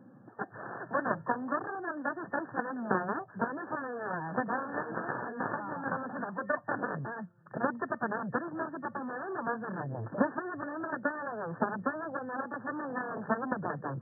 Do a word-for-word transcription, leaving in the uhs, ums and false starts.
Bueno, con gorro de Navidad estáis solemne, ¿eh? Vamos a ver. ¿Qué tal? Vamos a la foto. No te Papá Noel. ¿Tú eres más de Papá Noel o más de Reyes? Yo soy de ponerme la toda la vez, sobre todo cuando va a pasar Navidad, el segundo plato.